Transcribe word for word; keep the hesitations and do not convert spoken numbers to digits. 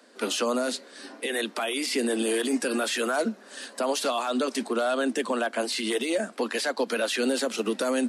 personas en el país y en el nivel internacional. Estamos trabajando articuladamente con la Cancillería porque esa cooperación es absolutamente